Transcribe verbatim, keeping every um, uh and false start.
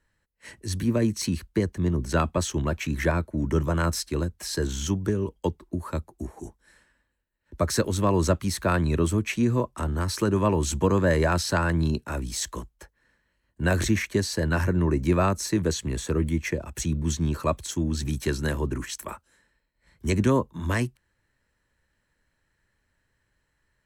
Zbývajících pět minut zápasu mladších žáků do dvanácti let se zubil od ucha k uchu. Pak se ozvalo zapískání rozhodčího a následovalo sborové jásání a výskot. Na hřiště se nahrnuli diváci, vesměs rodiče a příbuzní chlapců z vítězného družstva. Někdo Mike